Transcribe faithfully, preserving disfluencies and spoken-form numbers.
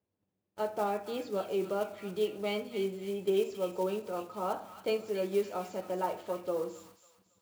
Authorities were able to predict when hazy days were going to occur thanks to the use of satellite photos.